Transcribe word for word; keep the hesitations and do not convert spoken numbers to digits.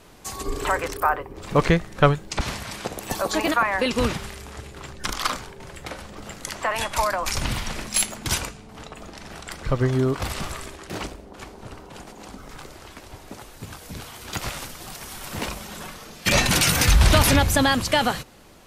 Target spotted. Okay, coming. Opening fire. Setting a portal. Covering you. Tossing up some amps cover.